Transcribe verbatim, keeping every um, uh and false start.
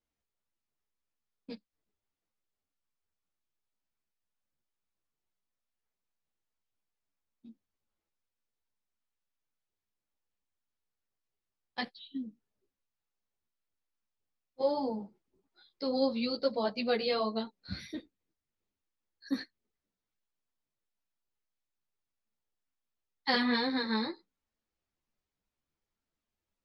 अच्छा। ओ, तो वो व्यू तो बहुत ही बढ़िया होगा। हाँ हाँ हाँ हाँ।